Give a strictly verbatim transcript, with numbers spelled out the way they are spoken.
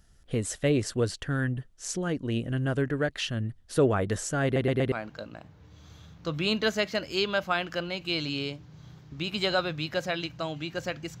His face was turned slightly in another direction, so I decided find करना है. तो B intersection A में find करने के लिए B की जगह पे B का सेट लिखता हूँ. B का सेट किसके